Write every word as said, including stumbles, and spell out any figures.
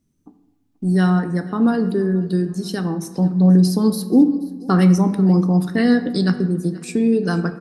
Il y a, il y a pas mal de, de différences. Donc, dans le sens où, par exemple, mon grand frère, il a fait des études, un bac